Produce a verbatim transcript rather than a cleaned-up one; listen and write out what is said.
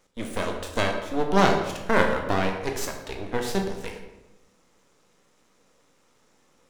You felt that you obliged her by accepting her sympathy.